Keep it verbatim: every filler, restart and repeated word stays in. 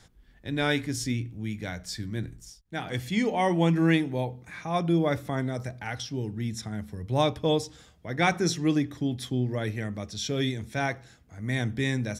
And now you can see we got two minutes. Now, if you are wondering, well, how do I find out the actual read time for a blog post? Well, I got this really cool tool right here I'm about to show you. In fact, my man Ben, that's